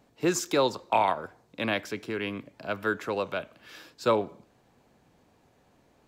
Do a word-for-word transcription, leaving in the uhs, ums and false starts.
his skills are in executing a virtual event. So